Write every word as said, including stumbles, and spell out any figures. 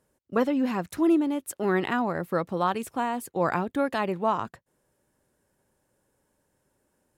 Whether you have twenty minutes or an hour for a Pilates class or outdoor guided walk,